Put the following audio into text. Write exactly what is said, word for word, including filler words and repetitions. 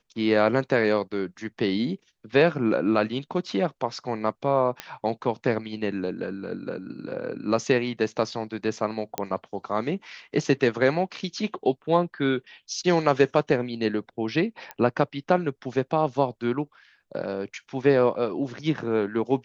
qui est à l'intérieur de- du pays vers la, la ligne côtière parce qu'on n'a pas encore terminé le- le- le- le- le- la série des stations de dessalement qu'on a programmées. Et c'était vraiment critique au point que si on n'avait pas terminé le projet, la capitale ne pouvait pas avoir de l'eau. Euh, tu pouvais euh, euh, ouvrir euh, le robinet